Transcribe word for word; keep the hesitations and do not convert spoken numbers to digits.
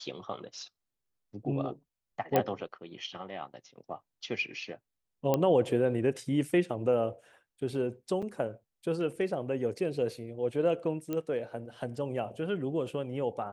平衡的想。如果大家都是可以商量的情况，确实是。哦，那我觉得你的提议非常的就是中肯，就是非常的有建设性。我觉得工资对很很重要，就是如果说你有把